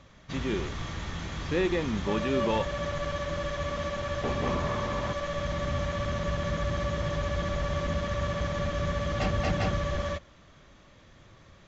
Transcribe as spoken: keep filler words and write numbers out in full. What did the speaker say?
はちじゅう、制限ごじゅうご。